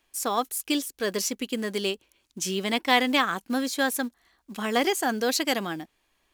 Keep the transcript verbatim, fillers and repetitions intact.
Soft skills പ്രദർശിപ്പിക്കുന്നതിലെ ജീവനക്കാരൻറെ ആത്മവിശ്വാസം വളരെ സന്തോഷകരമാണ്.